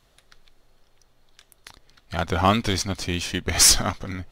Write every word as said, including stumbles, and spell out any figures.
Ja, der Hunter ist natürlich viel besser, aber